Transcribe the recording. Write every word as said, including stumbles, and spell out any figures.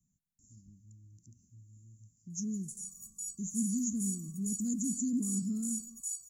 Джой, ты следишь за мной? Не отводи тему, ага.